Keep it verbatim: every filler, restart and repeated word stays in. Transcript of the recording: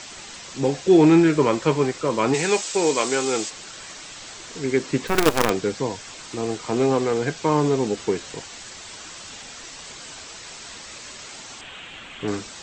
먹고 오는 일도 많다 보니까 많이 해놓고 나면은 이게 뒤처리가 잘 안 돼서 나는 가능하면 햇반으로 먹고 있어. 응.